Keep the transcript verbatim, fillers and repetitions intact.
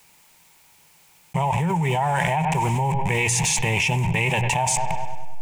Well, here we are at the remote base station beta test